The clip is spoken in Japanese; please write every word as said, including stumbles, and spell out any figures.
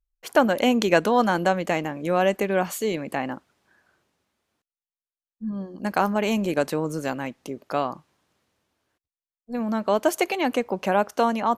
人の演技がどうなんだみたいなの言われてるらしいみたいな。うん、なんかあんまり演技が上手じゃないっていうか。でもなんか私的には結構キャラクターに合っ